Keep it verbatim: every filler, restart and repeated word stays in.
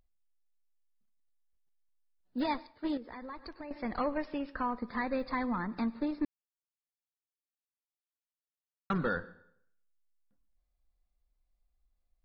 Yes, please. I'd like to place an overseas call to Taipei, Taiwan, and please... Number.